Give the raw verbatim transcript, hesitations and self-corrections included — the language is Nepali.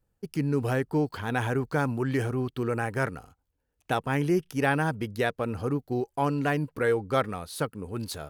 किन्नुभएको खानाहरूका मूल्यहरू तुलना गर्न तपाईँले किराना विज्ञापनहरूको अनलाइन प्रयोग गर्न सक्नुहुन्छ।